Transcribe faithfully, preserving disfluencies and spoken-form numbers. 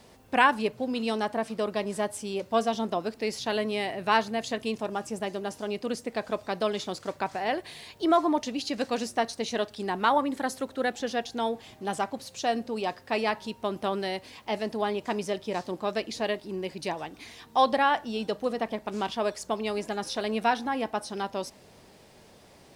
Prawie pół miliona trafi do organizacji pozarządowych, to jest szalenie ważne. Wszelkie informacje znajdą na stronie turystyka kropka dolny śląsk kropka p l i mogą oczywiście wykorzystać te środki na małą infrastrukturę przyrzeczną, na zakup sprzętu, jak kajaki, pontony, ewentualnie kamizelki ratunkowe i szereg innych działań. Odra i jej dopływy, tak jak pan marszałek wspomniał, jest dla nas szalenie ważna. Ja patrzę na to